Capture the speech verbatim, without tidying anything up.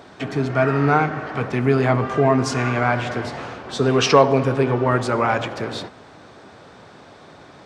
Adjectives better than that, but they really have a poor understanding of adjectives. So they were struggling to think of words that were adjectives.